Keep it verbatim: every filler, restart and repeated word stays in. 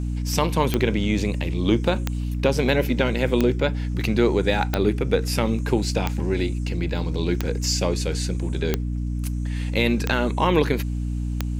Sometimes we're going to be using a looper. Doesn't matter if you don't have a looper, we can do it without a looper, but some cool stuff really can be done with a looper. It's so, so simple to do. And um, I'm looking for